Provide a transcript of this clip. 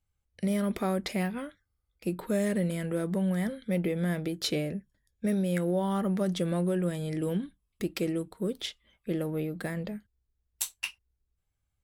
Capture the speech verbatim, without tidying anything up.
Nino pa oteka kikwero i nino dwe abongwen me dwe me abicel me miyo woro bot jo ma gulweny i lum pi kelo kuc i lobo Uganda.